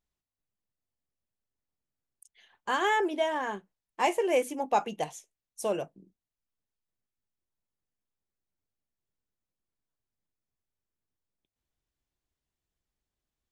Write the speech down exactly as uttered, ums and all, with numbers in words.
Ah, mirá, a ese le decimos papitas, solo.